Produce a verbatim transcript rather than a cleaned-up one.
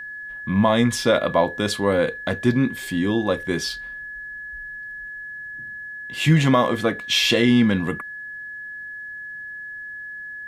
mindset about this where I didn't feel like this huge amount of like shame and regret